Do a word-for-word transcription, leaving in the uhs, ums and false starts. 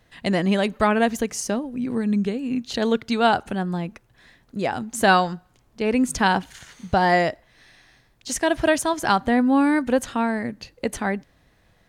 And then he like brought it up. He's like, so you were engaged. I looked you up. And I'm like, yeah. So dating's tough, but just got to put ourselves out there more. But it's hard. It's hard.